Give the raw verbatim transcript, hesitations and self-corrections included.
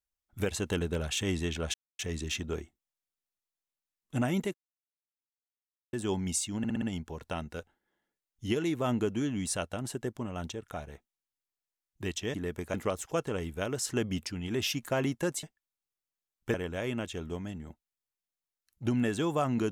versetele de la șaizeci la șaizeci și doi. Înainte să o misiune importantă, el îi va îngădui lui Satan să te pună la încercare. De ce? Pe care pentru a-ți scoate la iveală slăbiciunile și calitățile pe care le ai în acel domeniu. Dumnezeu va îngădui